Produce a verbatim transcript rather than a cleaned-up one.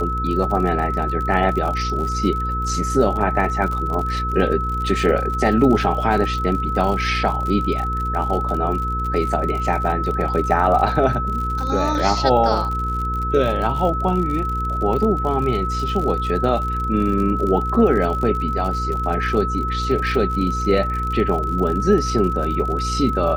一个方面来讲，就是大家比较熟悉；其次的话，大家可能呃就是在路上花的时间比较少一点，然后可能可以早一点下班就可以回家了。对，哦、然后对，然后关于活动方面，其实我觉得，嗯，我个人会比较喜欢设计设设计一些这种文字性的游戏的